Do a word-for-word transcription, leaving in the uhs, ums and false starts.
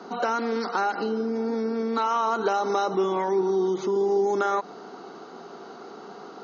أَإِنَّا لَمَبْعُوثُونَ